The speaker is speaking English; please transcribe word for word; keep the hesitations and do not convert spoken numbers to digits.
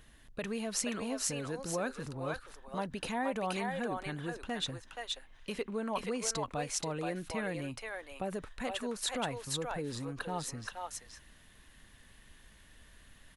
But we have seen also that the work of the world might be carried on in hope and with pleasure, if it were not wasted by folly and tyranny, by the perpetual strife of opposing classes.